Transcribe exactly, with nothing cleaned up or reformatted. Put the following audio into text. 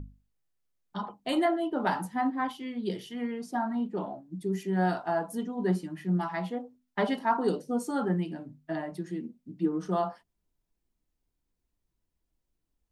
啊，哎，那那个晚餐它是也是像那种就是呃自助的形式吗？还是还是它会有特色的那个呃，就是比如说